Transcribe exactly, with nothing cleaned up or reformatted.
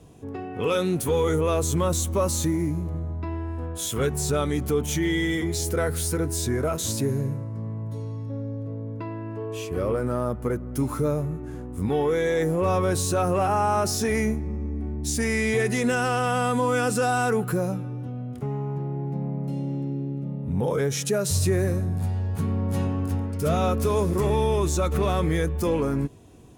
Len tvoj hlas ma spasí, svet sa mi točí, strach v srdci rastie. Šialená predtucha v mojej hlave sa hlási, si jediná moja záruka, moje šťastie. Táto hrôza klamie, to len